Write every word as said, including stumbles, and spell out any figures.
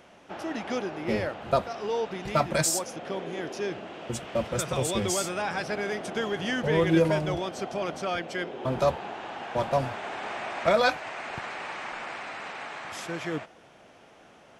Pretty good in the air. That'll all be needed for what's to come here too. I wonder whether that has anything to do with you being a defender once upon a time, Jim. Mantap. Potong. Ayolah. Says you're